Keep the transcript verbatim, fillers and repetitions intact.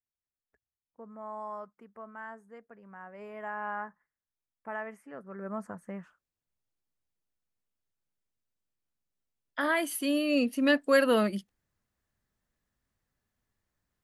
como tipo más de primavera, para ver si los volvemos a hacer. Ay, sí, sí me acuerdo. Y